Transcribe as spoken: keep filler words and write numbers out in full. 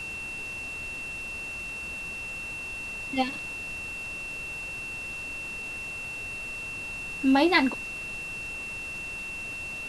Dạ. Mấy dàn